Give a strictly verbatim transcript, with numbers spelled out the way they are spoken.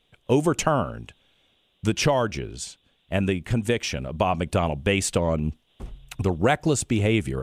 overturned the charges and the conviction of Bob McDonnell based on the reckless behavior